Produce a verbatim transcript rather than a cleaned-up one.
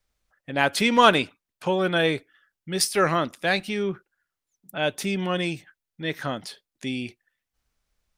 And now T-Money pulling a Mister Hunt. Thank you, uh, T-Money Nick Hunt, the